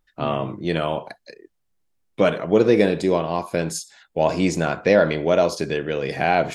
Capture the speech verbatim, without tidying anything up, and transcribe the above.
Um, you know, but what are they going to do on offense while he's not there? I mean, what else did they really have